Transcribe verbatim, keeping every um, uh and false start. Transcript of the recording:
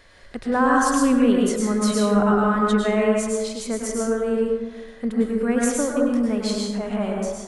"At last we meet, Monsieur Armand Gervais," she said slowly, and with a graceful inclination of her head.